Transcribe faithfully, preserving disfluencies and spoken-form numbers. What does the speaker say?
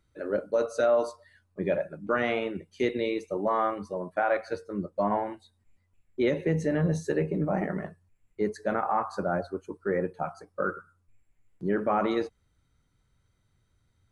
in the red blood cells. We got it in the brain, the kidneys, the lungs, the lymphatic system, the bones. If it's in an acidic environment, it's going to oxidize, which will create a toxic burden. Your body is